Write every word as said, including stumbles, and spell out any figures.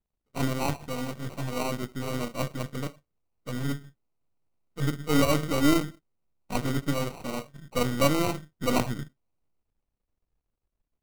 عن العشرة مثلا صاحب قعد يقول لك عشرة كده تمام. بتقول عايز داوود عجبتني أوي الصراحة، كان دموة بلحمة